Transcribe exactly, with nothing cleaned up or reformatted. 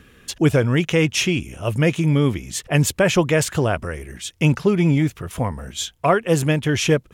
With Enrique Chi of Making Movies and special guest collaborators, including youth performers, art as mentorship,